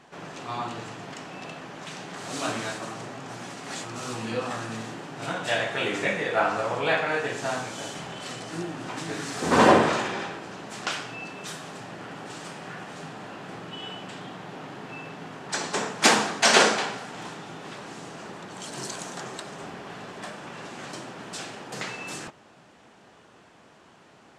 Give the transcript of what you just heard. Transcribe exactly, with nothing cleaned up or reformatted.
아, 네. 많이 갔다. 저는 내가 하는. 아, 야, kelihatan dia rambut oleh karena desa kita.